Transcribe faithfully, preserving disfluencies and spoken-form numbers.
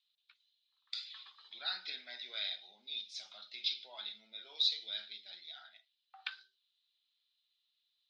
Durante il Medioevo Nizza partecipò alle numerose guerre italiane.